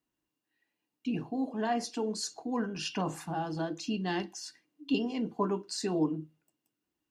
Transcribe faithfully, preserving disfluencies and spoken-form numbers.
Die Hochleistungs-Kohlenstofffaser Tinax ging in Produktion.